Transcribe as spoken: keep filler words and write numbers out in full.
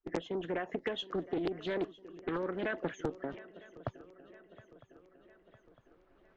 Aplicacions gràfiques que utilitzen l'ordre per sota.